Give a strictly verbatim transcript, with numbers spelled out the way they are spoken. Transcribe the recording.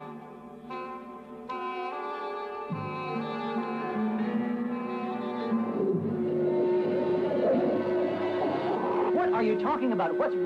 What are you talking about? What's